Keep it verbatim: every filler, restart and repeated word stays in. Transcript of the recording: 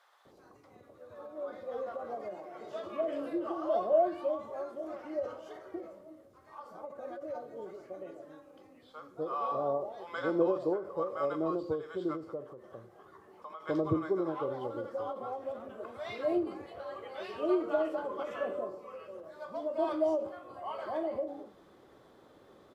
वो मेरे दोस्त है और मैं उन्हें पर्सनली यूज कर सकता हूँ, तो मैं बिल्कुल उन्हें करूँगा।